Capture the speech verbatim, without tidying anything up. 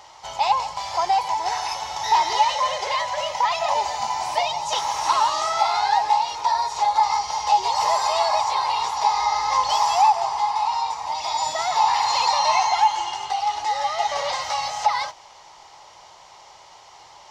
お姉様、神アイドルグランプリファイナルスイッチオン。